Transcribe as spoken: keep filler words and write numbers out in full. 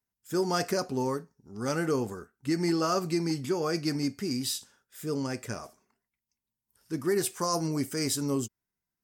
Fill my cup, Lord. Run it over. Give me love, give me joy, give me peace. Fill my cup. The greatest problem we face in those